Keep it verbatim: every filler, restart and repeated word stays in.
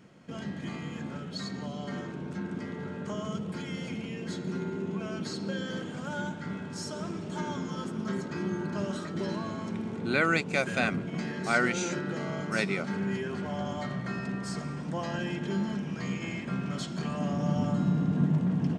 Lyric F M, Irish radio.